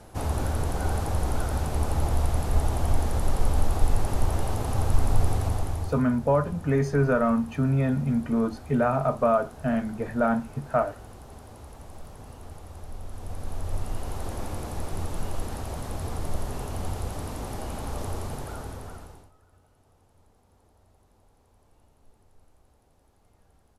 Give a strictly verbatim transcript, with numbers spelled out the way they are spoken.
Some important places around Chunian includes Allahabad and Gehlan Hithar.